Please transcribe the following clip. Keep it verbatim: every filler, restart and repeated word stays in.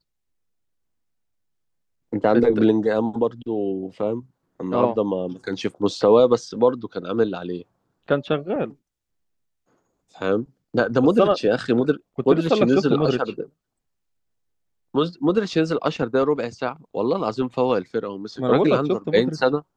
انت عندك انت بلينجهام برضو فاهم. اه النهارده ما ما كانش في مستواه، بس برضو كان عامل اللي عليه. كان شغال. فاهم. لا ده بس انا مودريتش يا اخي، مودر... كنت لسه اقول مودريتش لك شفت نزل 10 مودريتش. دقايق. مز- مودريتش نزل 10 دقايق ربع ساعه، والله العظيم فوق الفرقه ومسك ما انا بقول راجل لك عنده شفت 40 مودريتش. سنه.